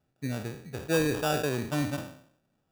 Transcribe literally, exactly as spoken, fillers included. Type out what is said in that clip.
you know, the, the four-year cycle, you come